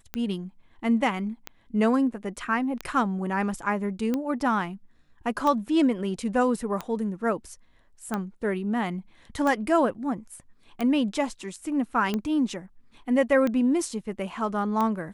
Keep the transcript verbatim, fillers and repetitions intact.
beating, and then, knowing that the time had come when I must either do or die, I called vehemently to those who were holding the ropes, some thirty men, to let go at once, and made gestures signifying danger, and that there would be mischief if they held on longer.